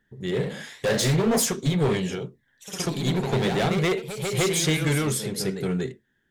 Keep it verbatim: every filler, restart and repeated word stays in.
diye. Ya Cem Yılmaz çok iyi bir oyuncu. Çok iyi bir komedyen ve hep şey görüyoruz film sektöründe.